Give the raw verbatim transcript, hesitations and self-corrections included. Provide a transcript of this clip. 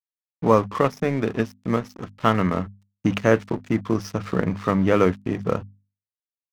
While crossing the Isthmus of Panama, he cared for people suffering from yellow fever.